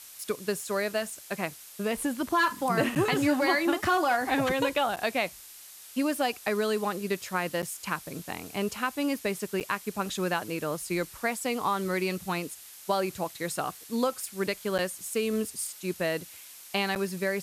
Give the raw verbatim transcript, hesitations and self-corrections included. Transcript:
sto- the story of this? Okay. This is the platform. And you're wearing the color. I'm wearing the color. Okay. He was like, I really want you to try this tapping thing. And tapping is basically acupuncture without needles. So you're pressing on meridian points while you talk to yourself. Looks ridiculous, seems stupid. And I was very